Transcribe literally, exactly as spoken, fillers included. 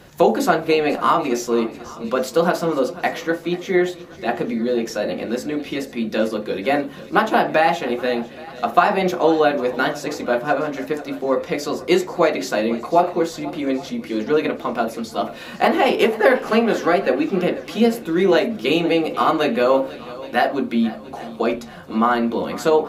Focus on gaming, obviously, but still have some of those extra features that could be really exciting. And this new P S P does look good. Again, I'm not trying to bash anything. A five inch OLED with nine sixty by five fifty-four pixels is quite exciting. Quad-core C P U and G P U is really going to pump out some stuff. And hey, if their claim is right that we can get P S three-like gaming on the go, that would be quite mind-blowing. So